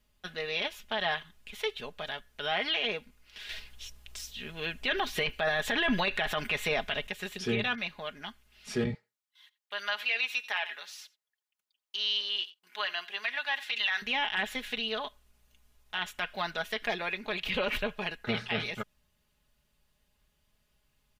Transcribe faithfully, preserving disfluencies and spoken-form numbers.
los bebés para, qué sé yo, para darle, yo no sé, para hacerle muecas, aunque sea, para que se sintiera sí. mejor, ¿no? Sí. Pues me fui a visitarlos. Y bueno, en primer lugar, Finlandia hace frío hasta cuando hace calor en cualquier otra parte. Ahí es.